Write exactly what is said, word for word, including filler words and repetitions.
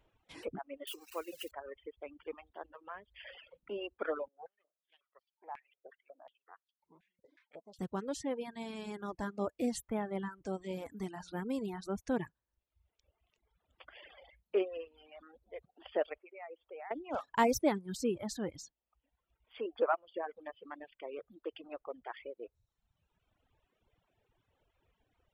que también es un polen que cada vez se está incrementando más y prolongando la estación alta. ¿Desde cuándo se viene notando este adelanto de, de las gramíneas, doctora? Eh, ¿Se refiere a este año? A este año, sí, eso es. Sí, llevamos ya algunas semanas que hay un pequeño contagio de